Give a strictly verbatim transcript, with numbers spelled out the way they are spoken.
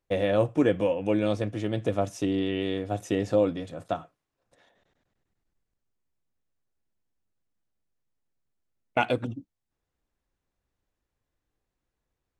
Eh, oppure boh, vogliono semplicemente farsi, farsi dei soldi in realtà. Ma, eh,